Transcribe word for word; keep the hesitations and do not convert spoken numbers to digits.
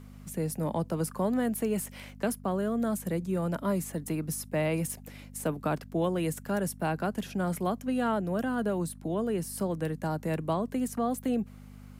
no Otavas konvencijas, kas palielinās reģiona aizsardzības spējas. Savukārt Polijas karaspēka atrašanās Latvijā norāda uz Polijas solidaritāti ar Baltijas valstīm